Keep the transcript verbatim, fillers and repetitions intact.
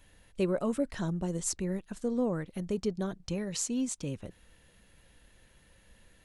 They were overcome by the Spirit of the Lord, and they did not dare seize David.